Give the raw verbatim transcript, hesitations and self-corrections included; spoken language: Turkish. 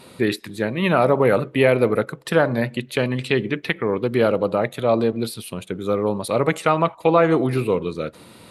değiştireceğini yine arabayı alıp bir yerde bırakıp trenle gideceğin ülkeye gidip tekrar orada bir araba daha kiralayabilirsin sonuçta bir zarar olmaz. Araba kiralamak kolay ve ucuz orada zaten.